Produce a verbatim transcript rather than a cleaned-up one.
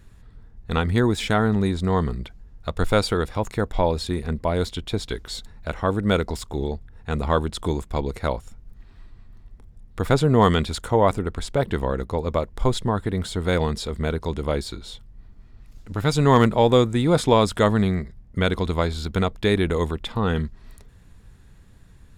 And I'm here with Sharon Lees-Normand, a professor of healthcare policy and biostatistics at Harvard Medical School and the Harvard School of Public Health. Professor Normand has co-authored a perspective article about post-marketing surveillance of medical devices. Professor Normand, although the U S laws governing medical devices have been updated over time,